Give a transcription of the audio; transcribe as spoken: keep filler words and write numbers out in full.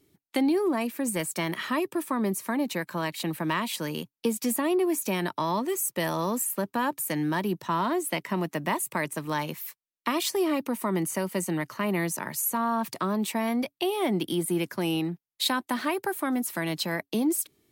The new life-resistant, high-performance furniture collection from Ashley is designed to withstand all the spills, slip-ups, and muddy paws that come with the best parts of life. Ashley high-performance sofas and recliners are soft, on-trend, and easy to clean. Shop the high-performance furniture in